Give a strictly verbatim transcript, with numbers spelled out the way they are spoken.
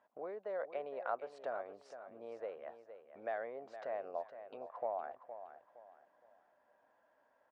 Were there any other stones near there? Marion Stanlock inquired.